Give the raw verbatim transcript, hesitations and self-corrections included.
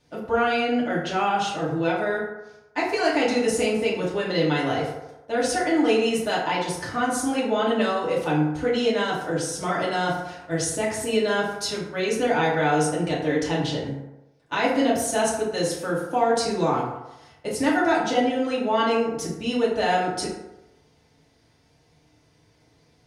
of Brian or Josh or whoever. I feel like I do the same thing with women in my life. There are certain ladies that I just constantly want to know if I'm pretty enough or smart enough or sexy enough to raise their eyebrows and get their attention. I've been obsessed with this for far too long. It's never about genuinely wanting to be with them, to